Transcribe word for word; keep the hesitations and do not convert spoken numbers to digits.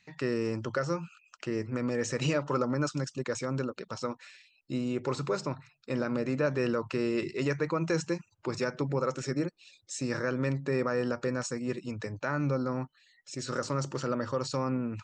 que en tu caso, que me merecería por lo menos una explicación de lo que pasó. Y por supuesto, en la medida de lo que ella te conteste, pues ya tú podrás decidir si realmente vale la pena seguir intentándolo, si sus razones pues a lo mejor son